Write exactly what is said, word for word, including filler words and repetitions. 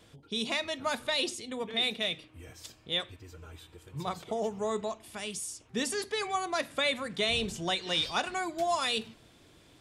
He hammered my face into a pancake. Yes. Yep. It is a nice defense. My poor robot face. This has been one of my favorite games lately. I don't know why.